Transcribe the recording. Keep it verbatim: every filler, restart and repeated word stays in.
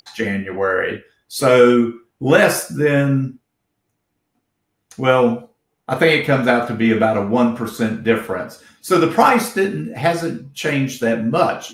January. So less than, well, I think it comes out to be about a one percent difference. So the price didn't hasn't changed that much.